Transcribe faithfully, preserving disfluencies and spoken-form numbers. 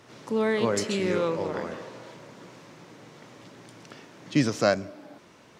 Glory, Glory to you, O Lord. Lord. Jesus said,